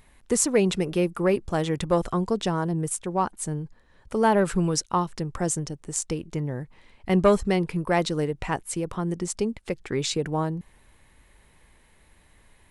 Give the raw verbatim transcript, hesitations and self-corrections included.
This arrangement gave great pleasure to both Uncle John and Mister Watson, the latter of whom was often present at the state dinner, and both men congratulated Patsy upon the distinct victory she had won.